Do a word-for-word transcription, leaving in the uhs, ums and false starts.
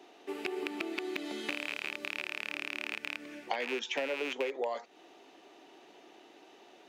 I was trying to lose weight walking.